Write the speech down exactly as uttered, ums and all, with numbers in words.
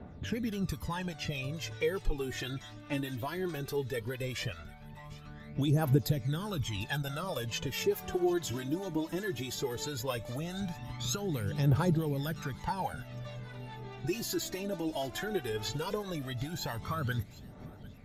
contributing to climate change, air pollution, and environmental degradation. We have the technology and the knowledge to shift towards renewable energy sources like wind, solar, and hydroelectric power. These sustainable alternatives not only reduce our carbon